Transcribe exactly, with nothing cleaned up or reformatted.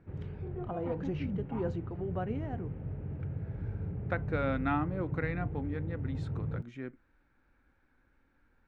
Ale jak řešíte tu jazykovou bariéru? Tak nám je Ukrajina poměrně blízko, takže